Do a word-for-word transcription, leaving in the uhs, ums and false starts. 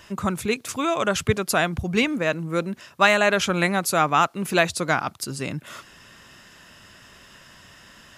ein Konflikt früher oder später zu einem Problem werden würden, war ja leider schon länger zu erwarten, vielleicht sogar abzusehen.